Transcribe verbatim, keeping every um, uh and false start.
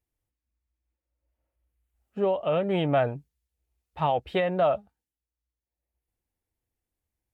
若儿女们跑偏了，